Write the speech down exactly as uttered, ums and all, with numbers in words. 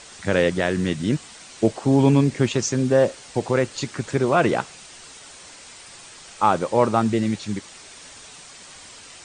Karaya gelmediğin, o kuğulunun köşesinde kokoreççi kıtırı var ya. Abi oradan benim için bir